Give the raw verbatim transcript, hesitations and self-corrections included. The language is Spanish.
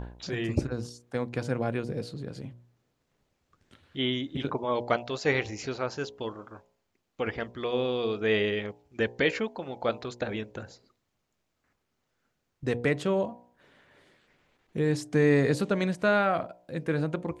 Sí. Entonces tengo que hacer varios de esos y así. ¿Y, y Y como cuántos ejercicios haces por, por ejemplo, de, de pecho, como cuántos te avientas? de pecho, este, eso también está interesante